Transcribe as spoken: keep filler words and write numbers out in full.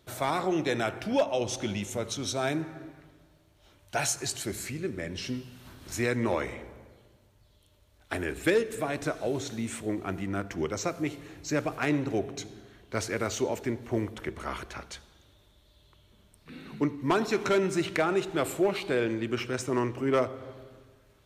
Erfahrung der Natur ausgeliefert zu sein, das ist für viele Menschen sehr neu. Eine weltweite Auslieferung an die Natur. Das hat mich sehr beeindruckt, dass er das so auf den Punkt gebracht hat. Und manche können sich gar nicht mehr vorstellen, liebe Schwestern und Brüder,